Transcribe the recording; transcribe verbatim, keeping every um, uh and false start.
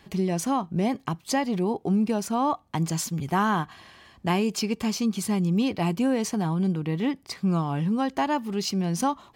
들려서 맨 앞자리로 옮겨서 앉았습니다. 나이 지긋하신 기사님이 라디오에서 나오는 노래를 흥얼흥얼 따라 부르시면서